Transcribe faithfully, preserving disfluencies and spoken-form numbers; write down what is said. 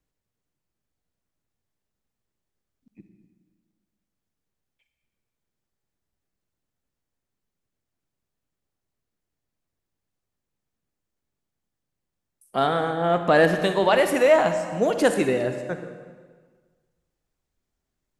Ah, para eso tengo varias ideas, muchas ideas.